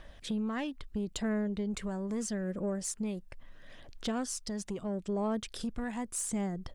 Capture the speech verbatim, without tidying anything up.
She might be turned into a lizard or a snake, just as the old lodge keeper had said.